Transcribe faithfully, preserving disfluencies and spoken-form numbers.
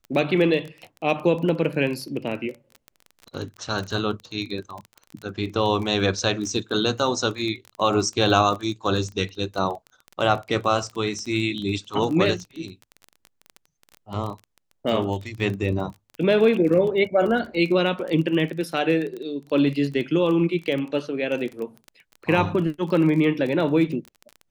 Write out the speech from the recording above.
बाकी मैंने आपको अपना प्रेफरेंस बता दिया। अच्छा चलो ठीक है। तो तभी तो मैं वेबसाइट विजिट कर लेता हूँ सभी, और उसके अलावा भी कॉलेज देख लेता हूँ। और आपके पास कोई सी लिस्ट हाँ हो मैं कॉलेज की? हाँ, तो हाँ वो भी भेज देना। तो मैं वही बोल रहा हूँ, एक बार ना, एक बार आप इंटरनेट पे सारे कॉलेजेस देख लो और उनकी कैंपस वगैरह देख लो, फिर आपको हाँ जो कन्वीनियंट लगे ना वही चूज।